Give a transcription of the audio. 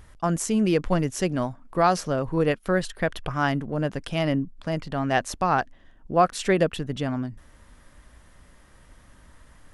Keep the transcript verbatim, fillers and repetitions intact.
On seeing the appointed signal, Groslow, who had at first crept behind one of the cannon planted on that spot, walked straight up to the gentleman.